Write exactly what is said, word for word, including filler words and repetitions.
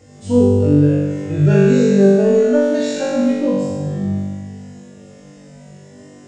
سوق البديل